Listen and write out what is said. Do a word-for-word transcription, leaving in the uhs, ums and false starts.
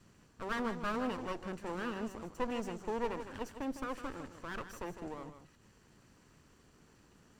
Along with bowling at Lake Country Lands, activities included an ice cream social and aquatic safety room.